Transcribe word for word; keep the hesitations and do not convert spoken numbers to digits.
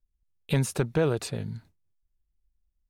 instability,